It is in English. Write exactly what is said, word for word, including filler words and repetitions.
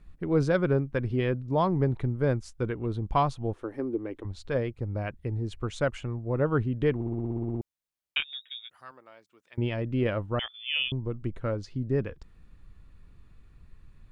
It was evident that he had long been convinced that it was impossible for him to make a mistake, and that, in his perception, whatever he did harmonized with any idea of right, but because he did it.